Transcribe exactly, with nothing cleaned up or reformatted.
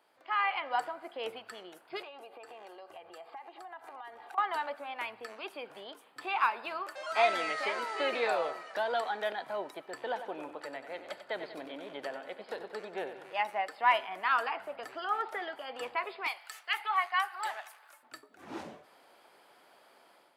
Hi and welcome to K Z T V. Today we're taking a look at the establishment of the month for November twenty nineteen, which is the K R U Animation Studio. Kalau anda nak tahu, kita telah pun memperkenalkan establishment ini di dalam episod dua puluh tiga. Yes, that's right. And now let's take a closer look at the establishment. Let's go, Haikal. Come on.